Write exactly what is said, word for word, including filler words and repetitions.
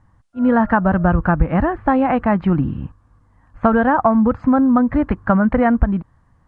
Inilah kabar baru K B R, saya Eka Juli. Saudara Ombudsman mengkritik Kementerian Pendidikan